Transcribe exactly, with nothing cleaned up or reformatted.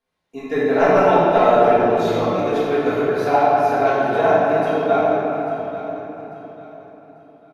Intentaran avortar la tripulació i després de fracassar seran jutjat i executat.